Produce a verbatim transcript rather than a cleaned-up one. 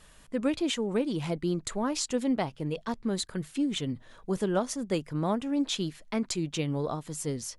The British already had been twice driven back in the utmost confusion with the loss of their commander-in-chief and two general officers.